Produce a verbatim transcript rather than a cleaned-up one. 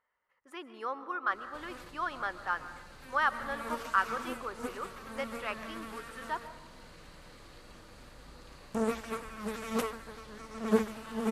যে নিয়মবোৰ মানিবলৈ কিয় ইমান টান মই আপোনালোকক আগতেই কৈছিলোঁ যে ট্ৰেকিং বুট জোতা